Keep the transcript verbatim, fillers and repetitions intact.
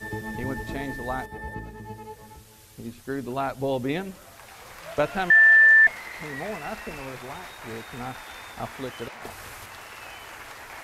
He went to change the light bulb. He screwed the light bulb in. By the time I came on, I seen where his light switch, and I, I flipped it off.